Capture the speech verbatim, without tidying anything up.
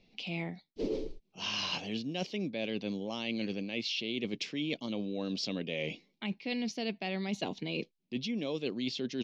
care. Ah, there's nothing better than lying under the nice shade of a tree on a warm summer day. I couldn't have said it better myself, Nate. Did you know that researchers